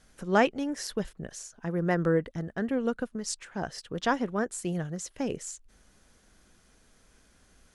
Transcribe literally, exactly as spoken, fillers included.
With lightning swiftness, I remembered an underlook of mistrust which I had once seen on his face.